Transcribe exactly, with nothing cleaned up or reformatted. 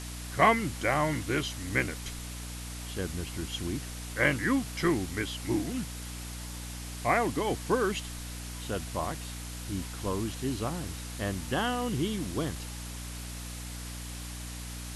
"Come down this minute," said Mister Sweet. "And you too, Miss Moon." "I'll go first," said Fox. He closed his eyes, and down he went.